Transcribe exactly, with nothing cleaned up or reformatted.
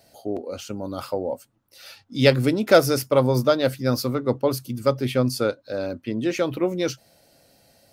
Szymona Hołowni. I jak wynika ze sprawozdania finansowego Polski dwa tysiące pięćdziesiąt, również